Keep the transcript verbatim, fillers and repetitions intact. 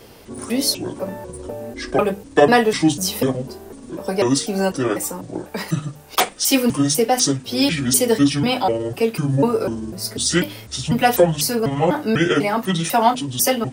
plus. Je parle pas mal de choses différentes. Regardez ce qui vous intéresse. Hein. Voilà. Si vous ne connaissez pas ce pied, je vais essayer de résumer en quelques mots euh, ce que c'est. C'est une plateforme de seconde main, mais elle est un peu différente de celle dont